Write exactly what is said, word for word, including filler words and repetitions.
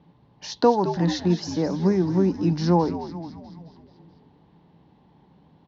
Что вы пришли все, вы, вы и Джой?